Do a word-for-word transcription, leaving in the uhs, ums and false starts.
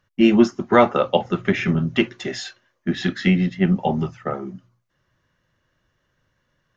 He was the brother of the fisherman Dictys, who succeeded him on the throne.